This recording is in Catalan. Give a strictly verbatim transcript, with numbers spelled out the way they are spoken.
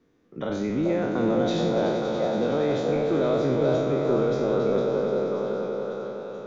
Residia en la necessitat de reestructurar les infraestructures de les nostres escoles.